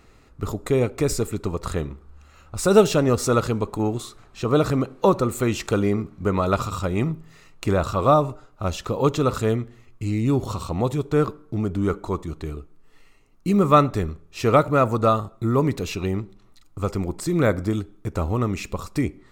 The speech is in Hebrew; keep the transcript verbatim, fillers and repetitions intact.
בחוקי הכסף לטובתכם. הסדר שאני עושה לכם בקורס שווה לכם מאות אלפי שקלים במהלך החיים, כי לאחריו ההשקעות שלכם יהיו חכמות יותר ומדויקות יותר. אם הבנתם שרק מעבודה לא מתעשרים, ואתם רוצים להגדיל את ההון המשפחתי